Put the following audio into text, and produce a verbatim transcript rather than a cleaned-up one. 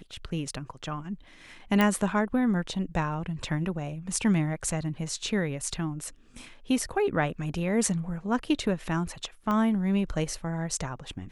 which pleased Uncle John, and as the hardware merchant bowed and turned away, Mister Merrick said in his cheeriest tones, "He's quite right, my dears, and we're lucky to have found such a fine, roomy place for our establishment.